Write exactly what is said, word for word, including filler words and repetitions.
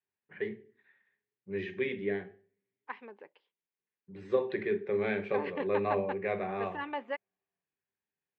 صحيح. مش بيض يعني. احمد زكي. بالضبط كده، تمام، شاطرة، الله ينور، جدعة، بس آه. احمد زكي